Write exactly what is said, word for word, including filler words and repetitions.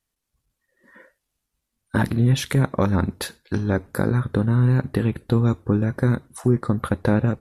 Agnieszka Holland, la galardonada directora polaca, fue contratada